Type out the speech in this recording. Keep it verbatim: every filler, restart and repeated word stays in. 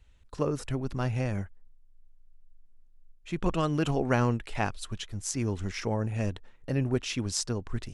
clothed her with my hair. She put on little round caps which concealed her shorn head, and in which she was still pretty.